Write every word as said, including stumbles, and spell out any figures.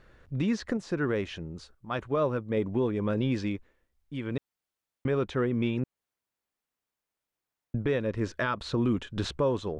These considerations might well have made William uneasy, even if military means had been at his absolute disposal.